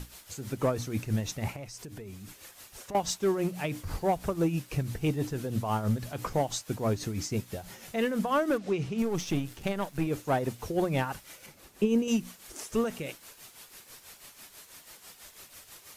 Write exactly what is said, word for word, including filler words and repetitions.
of the Grocery Commissioner has to be fostering a properly competitive environment across the grocery sector, and an environment where he or she cannot be afraid of calling out any flicker,